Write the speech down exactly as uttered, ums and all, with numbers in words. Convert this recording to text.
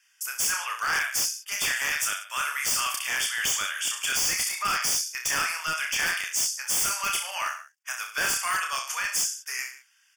than similar brands. Get your hands on buttery soft cashmere sweaters from just sixty bucks, Italian leather jackets, and so much more. And the best part about Quince, they